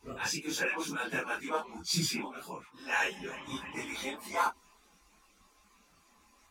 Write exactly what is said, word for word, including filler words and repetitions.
Así que usaremos una alternativa muchísimo mejor. La inteligencia